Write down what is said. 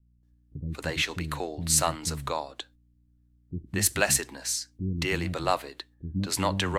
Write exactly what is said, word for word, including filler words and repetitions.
for they shall be called sons of God. This blessedness, dearly beloved, does not derive